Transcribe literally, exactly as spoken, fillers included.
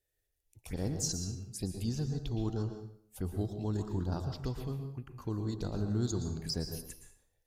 Grenzen sind dieser Methode für hochmolekulare Stoffe und kolloidale Lösungen gesetzt.